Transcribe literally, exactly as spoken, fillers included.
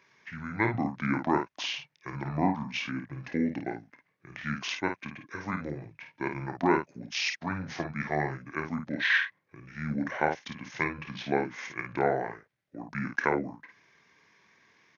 He remembered the Abreks and the murders he had been told about, and he expected every moment that an Abrek would spring from behind every bush, and he would have to defend his life and die, or be a coward.